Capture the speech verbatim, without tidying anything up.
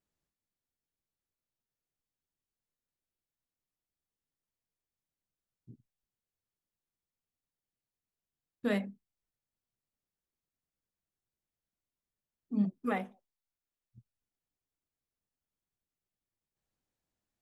对，嗯，对。